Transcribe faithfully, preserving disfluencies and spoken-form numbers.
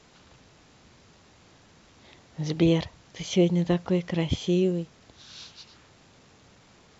сбер ты сегодня такой красивый